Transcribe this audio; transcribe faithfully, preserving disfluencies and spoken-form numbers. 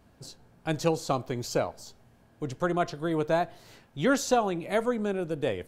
until something sells. Would you pretty much agree with that? You're selling every minute of the day.